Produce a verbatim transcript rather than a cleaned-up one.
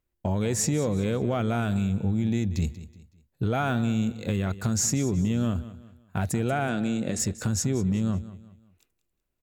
ọ̀rẹ́ sí ọ̀rẹ́ wà láàrin orílẹ̀-èdè, láàrin ẹ̀yà kan sí òmíràn àti láàrin ẹ̀sìn kan sí òmíràn.